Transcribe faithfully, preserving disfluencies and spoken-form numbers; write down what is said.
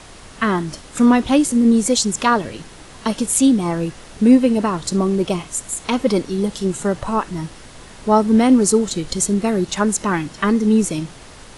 and, from my place in the musicians' gallery, I could see Mary moving about among the guests, evidently looking for a partner, while the men resorted to some very transparent and amusing,